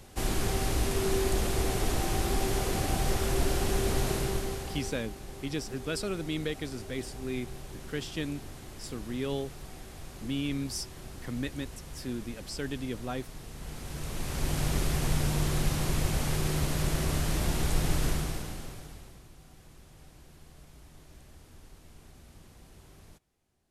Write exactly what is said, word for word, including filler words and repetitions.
He said, he just, his best out of the meme bakers is basically the Christian, surreal memes, commitment to the absurdity of life.